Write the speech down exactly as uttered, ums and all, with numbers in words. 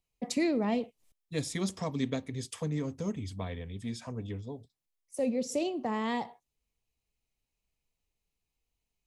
too, right? Yes, he was probably back in his twenties or thirties by then, if he's one hundred years old. So you're saying that